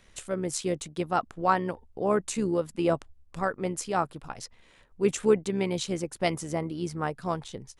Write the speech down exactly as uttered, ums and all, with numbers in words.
for Monsieur to give up one or two of the apartments he occupies, which would diminish his expenses and ease my conscience.